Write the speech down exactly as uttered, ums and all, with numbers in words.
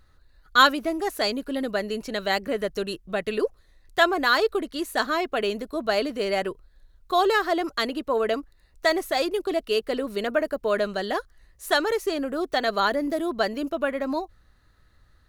ఆ విధంగా సైనికులను బంధించిన వ్యాఘ్రదత్తుడి భటులు తమ నాయకుడికి సహాయపడేందుకు బయలుదేరారు కోలాహలం అణిగిపోవడం తన సైనికుల కేకలు వినబడకపోవడంవల్ల సమరసేనుడు తన వారందరూ బంధింపబడడమో.